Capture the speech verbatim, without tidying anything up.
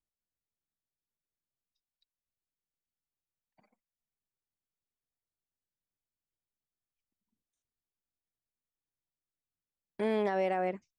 Mm, a ver, a ver.